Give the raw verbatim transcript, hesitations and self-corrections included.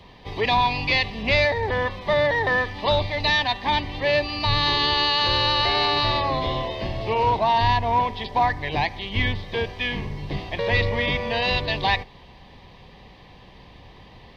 We don't get nearer, further, closer than a country mile. So why don't you spark me like you used to do and say sweet nothings like